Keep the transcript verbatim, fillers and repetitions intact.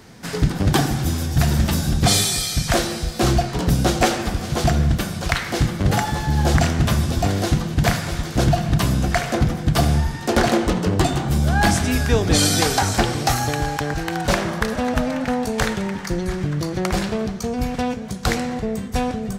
Steve Filman on bass.